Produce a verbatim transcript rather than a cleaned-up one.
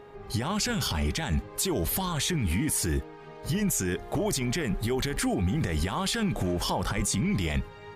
崖山海战就发生于此，因此古井镇有着著名的崖山古炮台景点。